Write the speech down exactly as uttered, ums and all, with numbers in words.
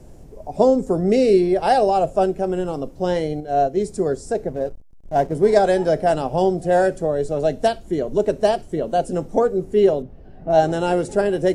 home for me, I had a lot of fun coming in on the plane. Uh, these two are sick of it because uh, we got into kind of home territory. So I was like, that field, look at that field. That's an important field. Uh, and then I was trying to take